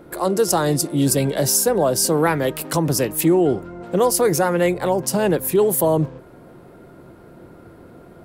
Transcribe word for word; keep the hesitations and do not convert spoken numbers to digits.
on designs using a similar ceramic composite fuel, and also examining an alternate fuel form